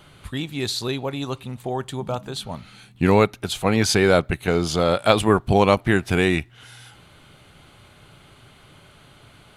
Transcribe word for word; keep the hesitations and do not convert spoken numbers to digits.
previously. What are you looking forward to about this one? You know what? It's funny you say that because uh, as we were pulling up here today,